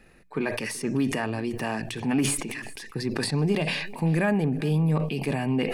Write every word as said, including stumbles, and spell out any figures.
quella che è seguita alla vita giornalistica, se così possiamo dire, con grande impegno e grande